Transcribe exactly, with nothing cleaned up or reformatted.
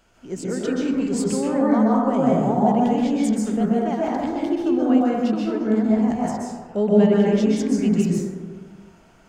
is urging people to store and lock away all medications to prevent theft and keep them away from children and pets. Old medications can be